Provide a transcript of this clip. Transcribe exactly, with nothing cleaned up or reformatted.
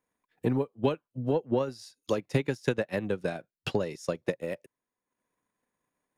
And what what what was like? Take us to the end of that place, like the e-